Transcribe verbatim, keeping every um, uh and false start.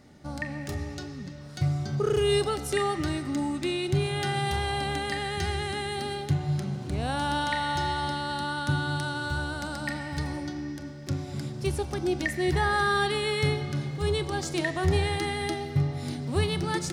Рыба в темной глубине. Я птица в поднебесной дали. Вы не плачьте обо мне, вы не плачьте.